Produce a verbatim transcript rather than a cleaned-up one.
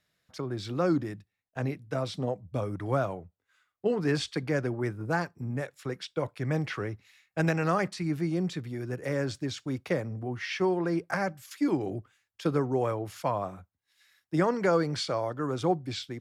is loaded and it does not bode well. All this together with that Netflix documentary and then an I T V interview that airs this weekend will surely add fuel to the royal fire. The ongoing saga has obviously